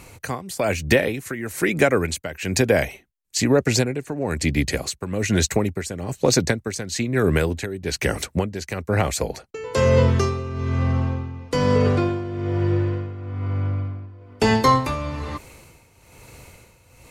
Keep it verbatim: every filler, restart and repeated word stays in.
com slash day for your free gutter inspection today. See representative for warranty details. Promotion is twenty percent off plus a ten percent senior or military discount. One discount per household.